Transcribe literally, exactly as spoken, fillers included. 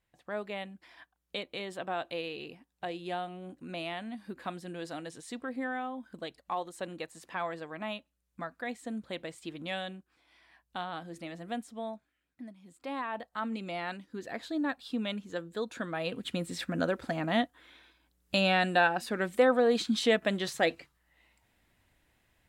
Rogen. It is about a a young man who comes into his own as a superhero, who like all of a sudden gets his powers overnight. Mark Grayson, played by Steven Yeun, uh, whose name is Invincible. And then his dad, Omni-Man, who's actually not human. He's a Viltrumite, which means he's from another planet. And uh, sort of their relationship and just like